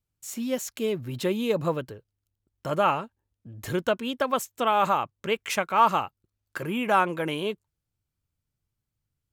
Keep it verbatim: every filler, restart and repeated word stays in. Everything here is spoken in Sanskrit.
सी एस् के विजयी अभवत् तदा धृतपीतवस्त्राः प्रेक्षकाः क्रीडाङ्गणे